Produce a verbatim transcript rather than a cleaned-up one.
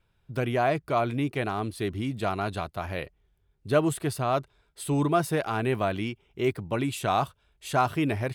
دریائے کالنی کے نام سے بھی جانا جاتا ہے جب اس کے ساتھ سورما سے آنے والی ایک بڑی شاخ شاخی نہر